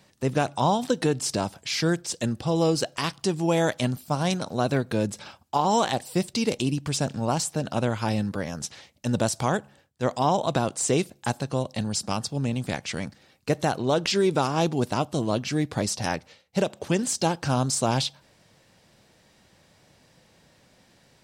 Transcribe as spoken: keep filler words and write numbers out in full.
They've got all the good stuff, shirts and polos, activewear, and fine leather goods, all at fifty to eighty percent less than other high-end brands. And the best part? They're all about safe, ethical, and responsible manufacturing. Get that luxury vibe without the luxury price tag. Hit up quince.com slash